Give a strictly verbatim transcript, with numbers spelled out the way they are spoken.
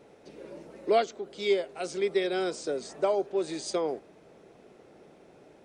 Lógico que as lideranças da oposição